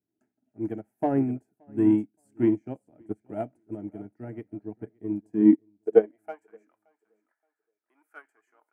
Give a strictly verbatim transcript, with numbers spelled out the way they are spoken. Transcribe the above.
I'm going to find the screenshot that I just grabbed, and I'm going to drag it and drop it into Adobe Photoshop. In Photoshop,